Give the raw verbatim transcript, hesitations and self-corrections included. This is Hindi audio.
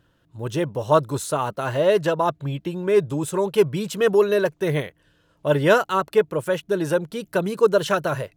मुझे बहुत गुस्सा आता है जब आप मीटिंग में दूसरों के बीच में बोलने लगते हैं और यह आपके प्रोफ़ेशनलिज़्म की कमी को दर्शाता है।